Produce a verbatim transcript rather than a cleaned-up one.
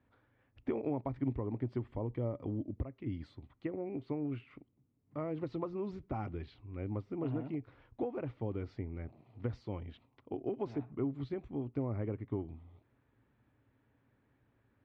Tem uma parte aqui no programa que a gente sempre fala que é o, o pra que isso? Que é um, são os, as versões mais inusitadas, né? Mas você imagina uhum. que cover é foda, assim, né? Versões. Ou, ou você... É. Eu sempre tenho uma regra aqui que eu...